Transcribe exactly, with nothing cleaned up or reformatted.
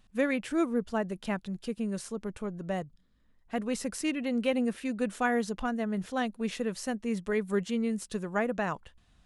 "Very true," replied the captain, kicking a slipper toward the bed. "Had we succeeded in getting a few good fires upon them in flank, we should have sent these brave Virginians to the right about."